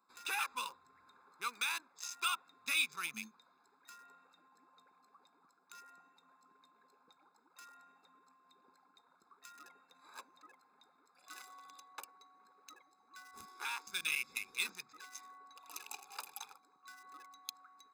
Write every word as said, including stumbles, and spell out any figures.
Careful! Young man, stop daydreaming. Fascinating, isn't it?